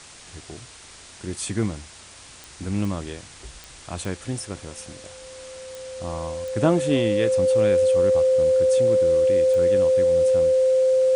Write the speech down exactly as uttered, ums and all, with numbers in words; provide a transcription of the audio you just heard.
되고, 그리고 지금은 늠름하게 아시아의 프린스가 되었습니다. 어, 그 당시에 전철에서 저를 봤던 그 친구들이 저에게는 어떻게 보면 참